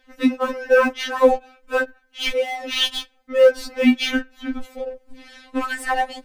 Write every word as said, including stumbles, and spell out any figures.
the unnatural that changed man's nature to the full.